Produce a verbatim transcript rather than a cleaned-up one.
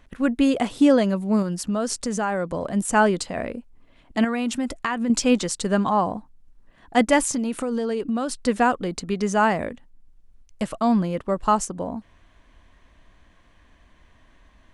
It would be a healing of wounds most desirable and salutary, an arrangement advantageous to them all, a destiny for Lily most devoutly to be desired, if only it were possible.